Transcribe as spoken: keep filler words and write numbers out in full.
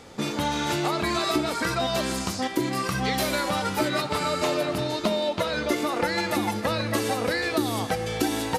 Arriba los vecinos. Y que levante la mano todo el mundo. Palmas arriba, palmas arriba.